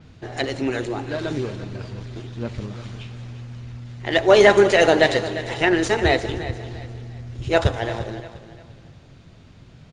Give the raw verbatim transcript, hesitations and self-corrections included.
الإثم والعدوان. لا لم يؤذن. وإذا كنت أيضا لا تدري أحيانا الإنسان ما يدري يقف على هذا.